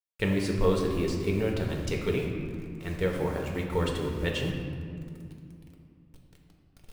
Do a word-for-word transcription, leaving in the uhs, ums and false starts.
Can we suppose that he is ignorant of antiquity, and therefore has recourse to invention?